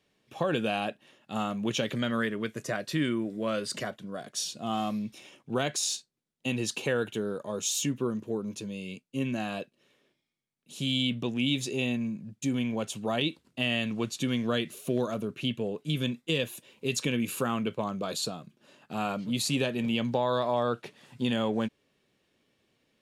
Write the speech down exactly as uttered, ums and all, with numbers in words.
part of that, um, which I commemorated with the tattoo, was Captain Rex. Um, Rex and his character are super important to me in that he believes in doing what's right and what's doing right for other people, even if it's going to be frowned upon by some. Um, you see that in the Umbara arc, you know, when